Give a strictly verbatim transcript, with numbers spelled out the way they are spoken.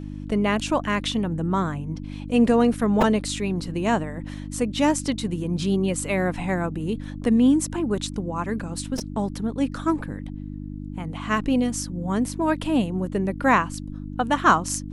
The natural action of the mind, in going from one extreme to the other, suggested to the ingenious heir of Harrowby the means by which the water ghost was ultimately conquered, and happiness once more came within the grasp of the house